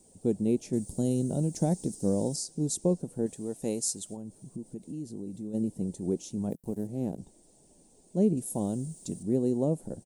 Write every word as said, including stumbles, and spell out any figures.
good-natured, plain, unattractive girls who spoke of her to her face as one who could easily do anything to which she might put her hand. Lady Fawn did really love her,